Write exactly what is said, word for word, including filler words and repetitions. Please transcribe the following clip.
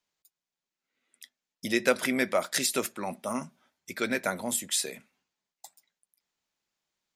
Il est imprimé par Christophe Plantin et connaît un grand succès.